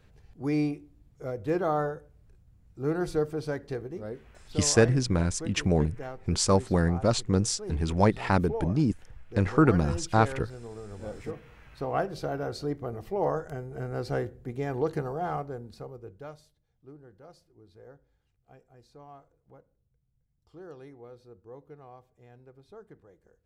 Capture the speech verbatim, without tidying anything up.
We uh, did our lunar surface activity. Right. So he said I his Mass each morning, himself wearing vestments and his white habit beneath, and heard a Mass after. So I decided I'd sleep on the floor, and, and as I began looking around and some of the dust, lunar dust that was there, I, I saw what clearly was the broken off end of a circuit breaker.